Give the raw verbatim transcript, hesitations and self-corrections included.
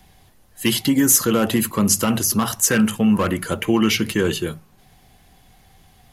Wichtiges relativ konstantes Machtzentrum war die katholische Kirche.